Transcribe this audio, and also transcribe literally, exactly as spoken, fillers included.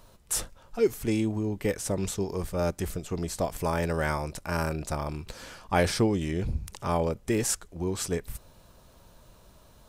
hopefully we'll get some sort of uh, difference when we start flying around, and um, I assure you our disc will slip